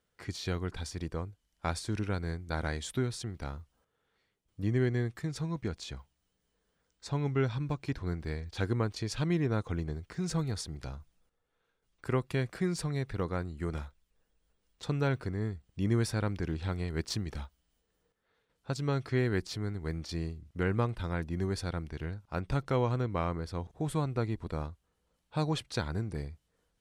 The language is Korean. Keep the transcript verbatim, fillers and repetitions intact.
그 지역을 다스리던 아수르라는 나라의 수도였습니다. 니느웨는 큰 성읍이었지요. 성읍을 한 바퀴 도는데 자그마치 삼 일이나 걸리는 큰 성이었습니다. 그렇게 큰 성에 들어간 요나. 첫날 그는 니느웨 사람들을 향해 외칩니다. 하지만 그의 외침은 왠지 멸망당할 니느웨 사람들을 안타까워하는 마음에서 호소한다기보다 하고 싶지 않은데